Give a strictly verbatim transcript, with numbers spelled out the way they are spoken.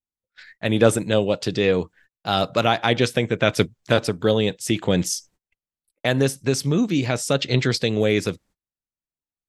and he doesn't know what to do. Uh, but I, I just think that that's a that's a brilliant sequence. And this this movie has such interesting ways of